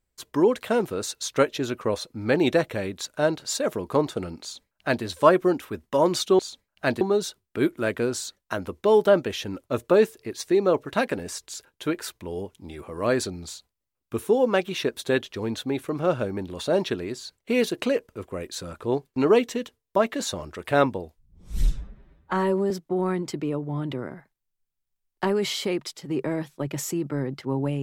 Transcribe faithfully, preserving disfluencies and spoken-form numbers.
Its broad canvas stretches across many decades and several continents, and is vibrant with barnstormers and informers, bootleggers, and the bold ambition of both its female protagonists to explore new horizons. Before Maggie Shipstead joins me from her home in Los Angeles, here's a clip of Great Circle, narrated by Cassandra Campbell. I was born to be a wanderer. I was shaped to the earth like a seabird to a wave.